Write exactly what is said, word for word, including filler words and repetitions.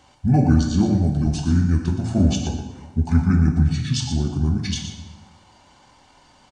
Многое сделано для ускорения темпов роста, укрепления политического и экономического